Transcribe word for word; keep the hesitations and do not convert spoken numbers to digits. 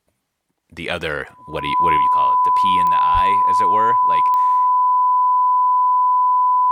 the other, what do you, what do you call it? The P in the I, as it were? Like,